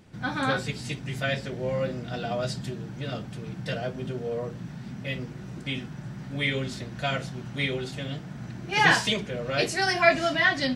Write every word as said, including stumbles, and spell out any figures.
uh-huh. because it simplifies the world and allows us to, you know, to interact with the world and build wheels and cars with wheels, you know. Yeah. It's simpler, right? It's really hard to imagine